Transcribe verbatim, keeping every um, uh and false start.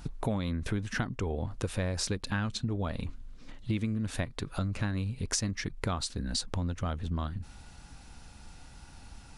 Going through the trapdoor, the fare slipped out and away, leaving an effect of uncanny, eccentric ghastliness upon the driver's mind.